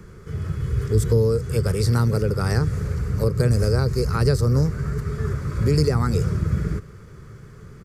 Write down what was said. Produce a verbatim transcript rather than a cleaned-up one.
उसको एक हरीश नाम का लड़का आया और कहने लगा कि आजा सोनू बीड़ी ले आवांगे।